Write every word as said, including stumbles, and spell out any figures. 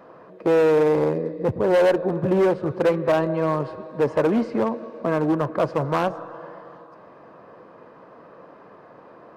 que después de haber cumplido sus treinta años de servicio, o en algunos casos más,